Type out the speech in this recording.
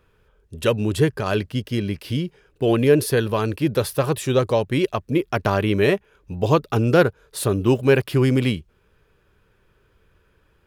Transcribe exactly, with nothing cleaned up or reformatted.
جب مجھے کالکی کی لکھی پونین سیلوان کی دستخط شدہ کاپی اپنی اٹاری میں بہت اندر صندوق میں رکھی ہوئی ملی۔